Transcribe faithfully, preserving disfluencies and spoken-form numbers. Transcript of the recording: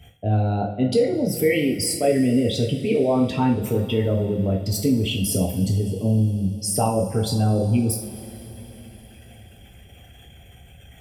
Uh, and Daredevil's very Spider-Man-ish. Like, it'd be a long time before Daredevil would like distinguish himself into his own solid personality. He was